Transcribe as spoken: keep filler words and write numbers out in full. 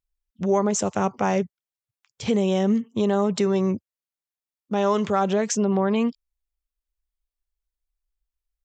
wore myself out by ten a.m., you know, doing my own projects in the morning.